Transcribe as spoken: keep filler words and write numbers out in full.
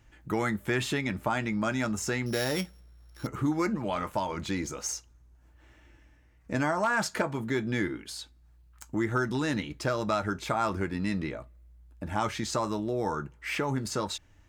Going fishing and finding money on the same day? Who wouldn't want to follow Jesus? In our last cup of good news, we heard Linny tell about her childhood in India and how she saw the Lord show himself